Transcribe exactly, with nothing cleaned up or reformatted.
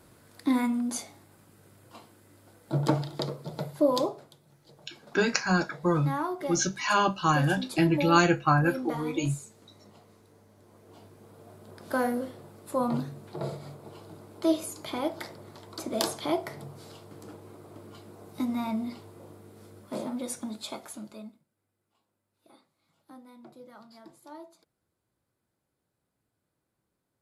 And four. Burkhard Rowe was a power pilot and a glider pilot already. Go from this peg to this peg, and then wait, I'm just going to check something. Yeah, and then do that on the other side.